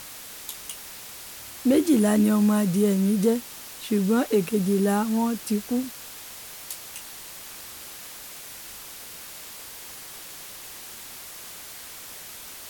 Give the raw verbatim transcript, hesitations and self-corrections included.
méjìlá ni ọmọ adìẹ mi jẹ́ ṣùgbọ́n èkejìlá wọn ti kú